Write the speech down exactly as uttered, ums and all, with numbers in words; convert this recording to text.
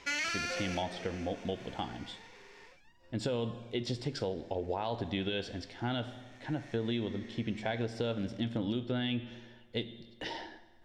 see the same monster mul multiple times. And so it just takes a, a while to do this, and it's kind of kind of fiddly with keeping track of the stuff and this infinite loop thing. It